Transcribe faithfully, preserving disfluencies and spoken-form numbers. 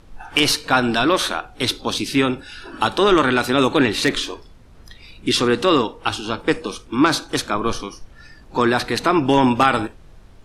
escandalosa exposición a todo lo relacionado con el sexo y sobre todo a sus aspectos más escabrosos, con las que están bombardeando